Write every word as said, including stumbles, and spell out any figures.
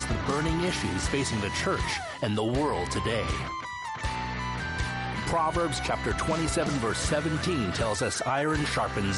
the burning issues facing the church and the world today. Proverbs chapter twenty-seven verse seventeen tells us iron sharpens